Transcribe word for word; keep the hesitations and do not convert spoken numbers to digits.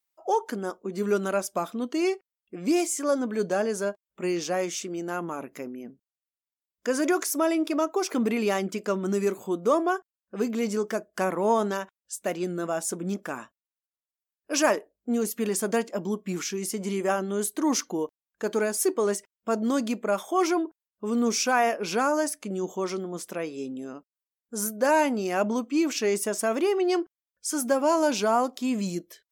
Окна, удивленно распахнутые, весело наблюдали за проезжающими иномарками. Козырек с маленьким окошком-бриллиантиком наверху дома выглядел как корона старинного особняка. Жаль, не успели содрать облупившуюся деревянную стружку, которая сыпалась под ноги прохожим, внушая жалость к неухоженному строению. Здание, облупившееся со временем, создавало жалкий вид.